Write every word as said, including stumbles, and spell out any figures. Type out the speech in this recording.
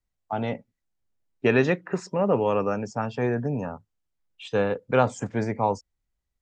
Hani gelecek kısmına da bu arada hani sen şey dedin ya işte biraz sürprizi kalsın.